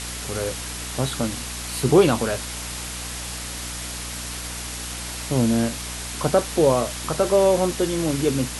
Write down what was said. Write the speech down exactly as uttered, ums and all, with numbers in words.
これ、確かに、すごいな、これ。そうね。片っぽは、片側は本当にもう、いや、めっ